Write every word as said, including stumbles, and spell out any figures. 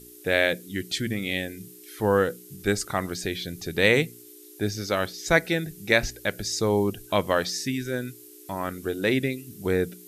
that you're tuning in for this conversation today. This is our second guest episode of our season on relating with